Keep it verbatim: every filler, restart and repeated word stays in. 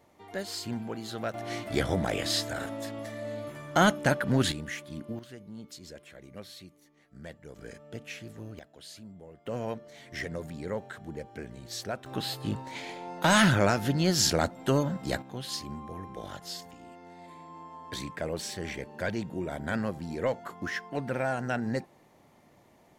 symbolizovat jeho majestát. A tak mu římští úředníci začali nosit medové pečivo jako symbol toho, že nový rok bude plný sladkosti a hlavně zlato jako symbol bohatství. Říkalo se, že Kaligula na nový rok už od rána ne